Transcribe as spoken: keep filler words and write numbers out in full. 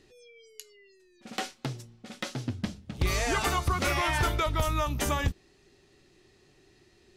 Yeah, yeah, them alongside.